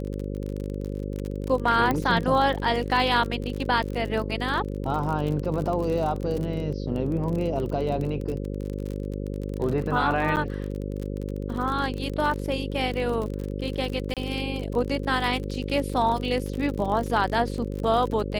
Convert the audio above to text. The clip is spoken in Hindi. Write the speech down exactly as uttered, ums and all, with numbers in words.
कुमार, कौन सा सानू था? और अलका यामिनी की बात कर रहे होंगे ना आप? हाँ हाँ, इनका बताओ, ये आपने सुने भी होंगे, अलका याग्निक, उदित हाँ नारायण। हाँ हाँ, ये तो आप सही कह रहे हो कि क्या कहते हैं, उदित नारायण जी के सॉन्ग लिस्ट भी बहुत ज्यादा सुपर्ब होते